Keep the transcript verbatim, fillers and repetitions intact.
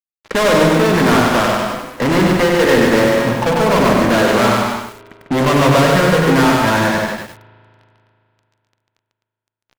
今日日曜日の朝、エヌエイチケー テレビで心の時代は、日本の代表的な